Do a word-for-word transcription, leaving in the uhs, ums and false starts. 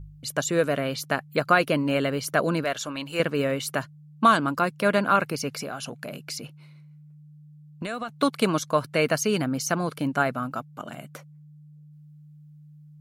syövereistä ja kaiken nielevistä universumin hirviöistä maailmankaikkeuden arkisiksi asukeiksi. Ne ovat tutkimuskohteita siinä, missä muutkin taivaankappaleet.